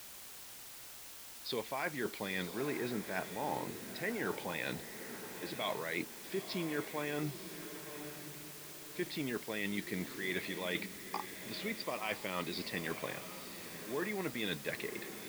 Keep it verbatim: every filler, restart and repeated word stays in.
So a five-year plan really isn't that long. ten-year plan is about right. fifteen-year plan, fifteen-year plan you can create if you like. The sweet spot I found is a ten-year plan. Where do you want to be in a decade?